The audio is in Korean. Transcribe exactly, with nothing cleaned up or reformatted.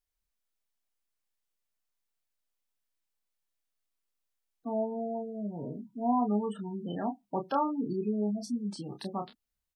오, 와, 너무 좋은데요? 어떤 일을 하시는지 여쭤봐도